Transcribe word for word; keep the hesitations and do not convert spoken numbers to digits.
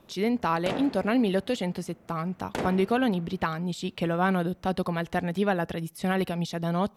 occidentale intorno al milleottocentosettanta, quando i coloni britannici, che lo avevano adottato come alternativa alla tradizionale camicia da notte